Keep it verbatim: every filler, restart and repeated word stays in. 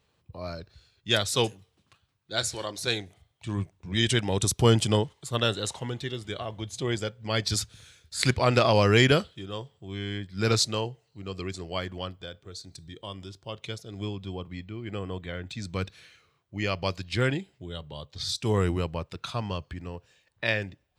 All right. Yeah, so that's what I'm saying. To reiterate Mauter's point, you know, sometimes as commentators, there are good stories that might just slip under our radar, you know. We let us know. We know the reason why you'd want that person to be on this podcast, and we'll do what we do, you know, no guarantees. But we are about the journey. We are about the story. We are about the come up, you know. And